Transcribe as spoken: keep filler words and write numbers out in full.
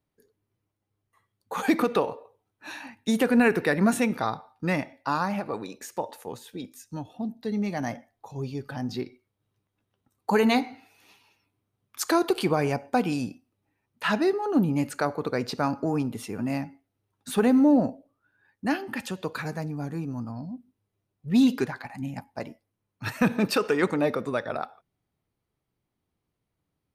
こういうこと言いたくなるときありませんかね。I have a weak spot for sweets. もう本当に目がない。こういう感じ。これね、使うときはやっぱり食べ物にね、使うことが一番多いんですよね。それも、なんかちょっと体に悪いもの、ウィークだからね、やっぱり。ちょっと良くないことだから。